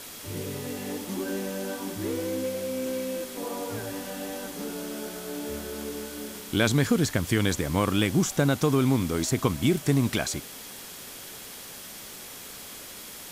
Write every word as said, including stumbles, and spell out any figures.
It will be forever. Las mejores canciones de amor le gustan a todo el mundo y se convierten en clásicos.